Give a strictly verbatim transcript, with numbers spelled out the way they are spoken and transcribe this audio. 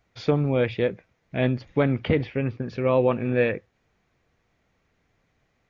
sun worship. And when kids, for instance, are all wanting the